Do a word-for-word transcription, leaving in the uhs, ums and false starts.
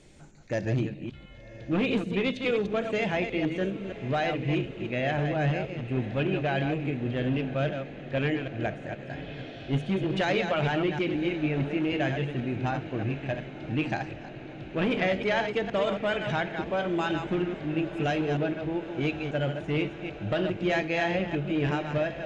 कर रही। वहीं इस ब्रिज के ऊपर से हाई टेंशन वायर भी गया हुआ है जो बड़ी गाड़ियों के गुजरने पर करंट लग सकता है। इसकी ऊंचाई बढ़ाने के लिए बीएमसी ने राजस्व विभाग को भी खत लिखा है। वहीं एहतियात के तौर पर घाट पर मानखुर्द फ्लाईओवर को एक तरफ से बंद किया गया है क्योंकि यहाँ पर